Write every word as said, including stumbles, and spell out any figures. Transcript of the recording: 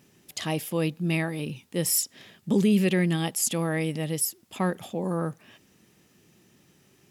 Typhoid Mary, this believe it or not story that is part horror,